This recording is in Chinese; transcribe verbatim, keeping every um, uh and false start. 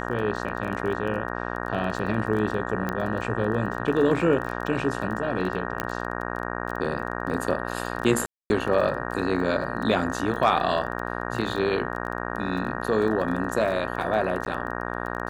会显现出一些啊、呃，显现出一些各种各样的社会问题，这个都是真实存在的一些东西。对，没错。因此就是说这个两极化啊、哦，其实嗯，作为我们在海外来讲，